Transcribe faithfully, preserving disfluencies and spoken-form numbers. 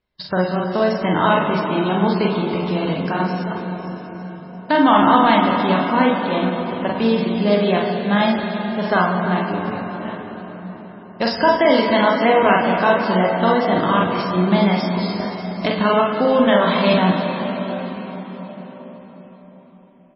Soitua toisten artistien ja musiikintekijöiden kanssa. Tämä on avaintekijä kaikkeen, että biisit leviävät näin ja saavat näkyvyyttä. Jos kateellisena seuraat ja katselet toisen artistin menestystä, et halua kuunnella heidän